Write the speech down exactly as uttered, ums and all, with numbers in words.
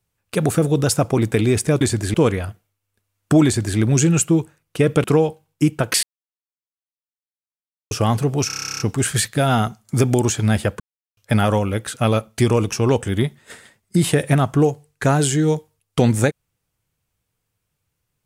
και αποφεύγοντας τα πολυτελή εστιατόρια της Βικτόρια. Πούλησε τις λιμουζίνες του και έπαιρνε τρό ή ταξί. Ο άνθρωπος, ο οποίος φυσικά δεν μπορούσε να έχει απλά ένα Rolex, αλλά τη Rolex ολόκληρη, είχε ένα απλό Casio των δέκα.